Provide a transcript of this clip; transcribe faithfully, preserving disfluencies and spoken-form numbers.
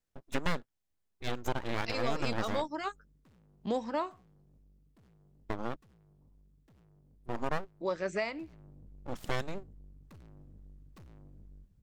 جمال ينزرع يعني ايوه عيون يبقى العين. مهرة مهرة تمام. مهرة. وغزال. والثاني